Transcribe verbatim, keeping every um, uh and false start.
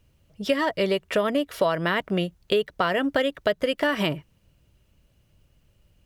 यह electronic format में एक पारंपरिक पत्रिका हैं।